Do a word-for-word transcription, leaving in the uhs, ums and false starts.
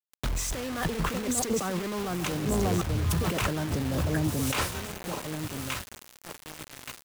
Stay Matte Liquid Lipstick by Rimmel London. Get the London look. London look. Get the London look.